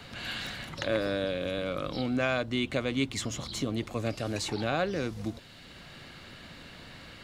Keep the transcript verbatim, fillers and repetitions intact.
Euh, on a des cavaliers qui sont sortis en épreuve internationale, beaucoup.